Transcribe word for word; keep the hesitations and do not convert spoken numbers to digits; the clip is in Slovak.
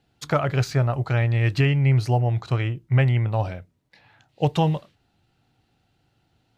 Ruská agresia na Ukrajine je dejinným zlomom, ktorý mení mnohé. O tom,